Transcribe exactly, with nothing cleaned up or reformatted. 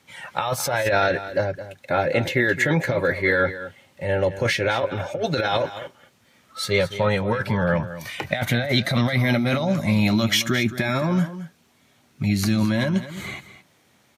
outside uh, uh, uh, interior trim cover here, and it'll push it out and hold it out so you have plenty of working room. After that, you come right here in the middle and you look straight down. Let me zoom in.